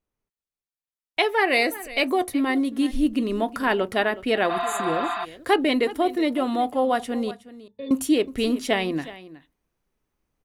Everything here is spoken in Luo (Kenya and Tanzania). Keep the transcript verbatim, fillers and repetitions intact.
Everest e got ma nigi higni mokalo tara piero auchiel, ka bende thothne jomoko wacho ni entie e piny China.